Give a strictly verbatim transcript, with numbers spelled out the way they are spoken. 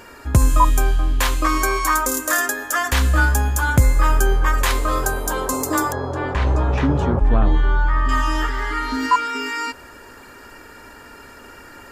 Choose your flower.